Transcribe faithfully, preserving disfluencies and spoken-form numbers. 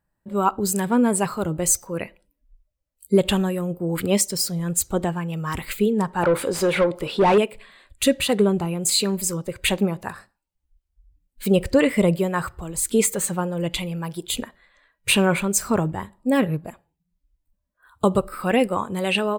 była uznawana za chorobę skóry. Leczono ją głównie stosując podawanie marchwi, naparów z żółtych jajek czy przeglądając się w złotych przedmiotach. W niektórych regionach Polski stosowano leczenie magiczne, przenosząc chorobę na rybę. Obok chorego należało